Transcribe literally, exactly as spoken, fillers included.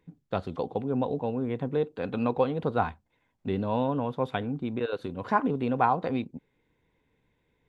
Giả sử cậu có một cái mẫu, có một cái template, tại- nó có những cái thuật giải để nó nó so sánh, thì bây giờ giả sử nó khác đi một tí nó báo, tại vì